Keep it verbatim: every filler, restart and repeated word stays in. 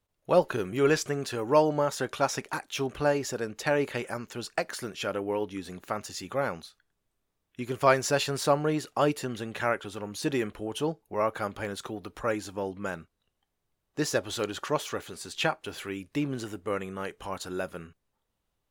Welcome, you're listening to a Rolemaster Classic actual play set in Terry K. Anthra's excellent Shadow World using Fantasy Grounds. You can find session summaries, items and characters on Obsidian Portal, where our campaign is called The Praise of Old Men. This episode is cross-referenced as Chapter three, Demons of the Burning Night, Part eleven.